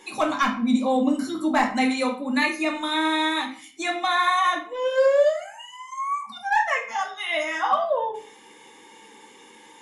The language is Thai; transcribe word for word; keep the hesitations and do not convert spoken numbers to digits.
มีคนมาอัดวิดีโอมึงคือกูแบบในวิดีโอกูน่าเยี่ยมมากเยี่ยมมากมึงกูจะได้แต่งงานแล้ว